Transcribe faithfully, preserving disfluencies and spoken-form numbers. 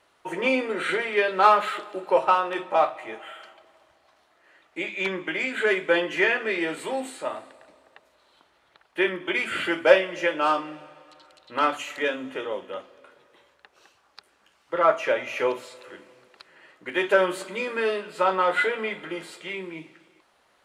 W nim żyje nasz ukochany papież. I im bliżej będziemy Jezusa, tym bliższy będzie nam nasz święty rodak. Bracia i siostry, gdy tęsknimy za naszymi bliskimi,